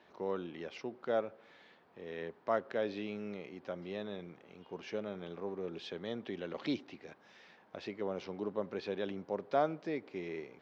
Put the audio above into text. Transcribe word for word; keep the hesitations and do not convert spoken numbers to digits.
alcohol y azúcar, eh, packaging y también en, incursiona en el rubro del cemento y la logística. Así que bueno, es un grupo empresarial importante que,